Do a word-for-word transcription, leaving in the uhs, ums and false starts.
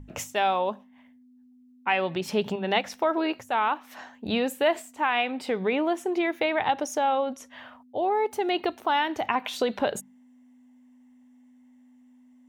So I will be taking the next four weeks off. Use this time to re-listen to your favorite episodes or to make a plan to actually put